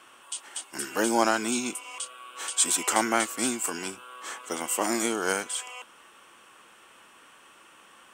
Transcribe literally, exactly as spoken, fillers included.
and bring what I need. She should come back fiend for me, cause I'm finally rich.